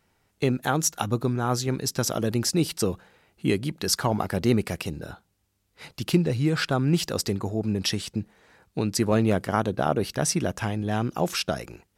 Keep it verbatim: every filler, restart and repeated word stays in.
Im Ernst-Abbe-Gymnasium ist das allerdings nicht so. Hier gibt es kaum Akademikerkinder. Die Kinder hier stammen nicht aus den gehobenen Schichten. Und sie wollen ja gerade dadurch, dass sie Latein lernen, aufsteigen.